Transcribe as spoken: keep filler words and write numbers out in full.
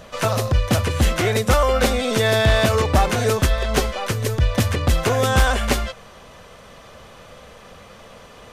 Ìrìn tó ń rìn yẹn ló pa mí o.